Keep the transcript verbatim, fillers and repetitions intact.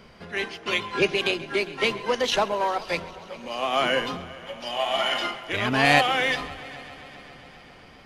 If you dig, dig, dig with a shovel or a pick. Damn it.